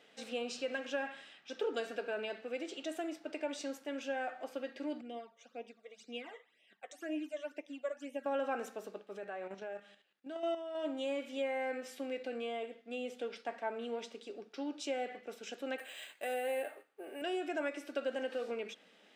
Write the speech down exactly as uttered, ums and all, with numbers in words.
więź, jednakże, że trudno jest na to pytanie odpowiedzieć i czasami spotykam się z tym, że osobie trudno przychodzi powiedzieć nie, a czasami widzę, że w taki bardziej zawalowany sposób odpowiadają, że no nie wiem, w sumie to nie, nie jest to już taka miłość, takie uczucie, po prostu szacunek. No i wiadomo, jak jest to dogadane, to ogólnie